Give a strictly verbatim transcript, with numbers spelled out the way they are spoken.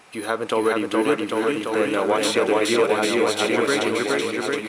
If you haven't already, already, already, then watch the other video on how you use gingerbread.